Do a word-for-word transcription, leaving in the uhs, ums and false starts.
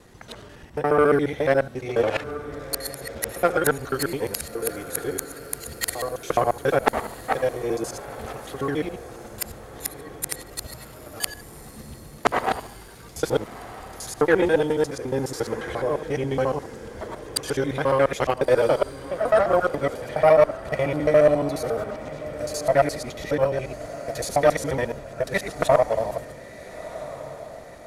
I already had the uh, other ingredients ready too. Our chocolate that is free. So, cinnamon is an instant jalapeno. Should you have chocolate up? I don't know if jalapenos or spicy chili, it's spicy, it's just